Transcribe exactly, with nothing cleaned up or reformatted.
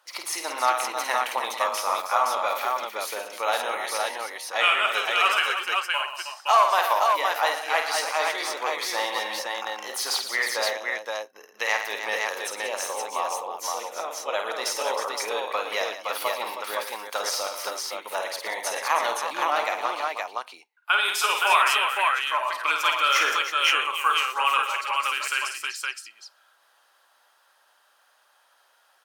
You can see them knocking ten, twenty bucks off. I don't know about fifty percent, but I know what you're saying. I know what you're saying. Oh, my fault. Yeah, I, I just I agree with what you're saying, and it's just weird that weird that they have to admit that it's like yes, the old model. It's like whatever, they still are good, but yeah, the fucking the fucking does suck for people that experience it. I don't know. You and I got lucky. I got lucky. I mean, so far, so far, but it's like the it's like the first run of Xbox three sixties.